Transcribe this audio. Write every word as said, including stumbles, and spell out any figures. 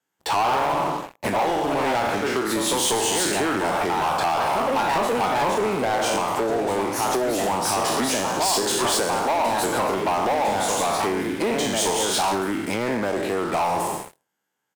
Title, and all the money I contribute to Social Security, I pay my title. My company matched my four oh one contribution at six percent. The company by law, so I paid into Social Security and Medicare dollar